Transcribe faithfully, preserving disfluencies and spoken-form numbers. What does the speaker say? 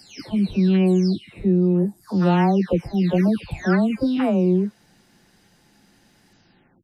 continuing to ride the pandemic parenting wave